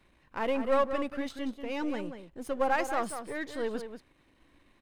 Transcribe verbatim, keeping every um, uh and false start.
I didn't grow up in a Christian family. And so what I saw spiritually was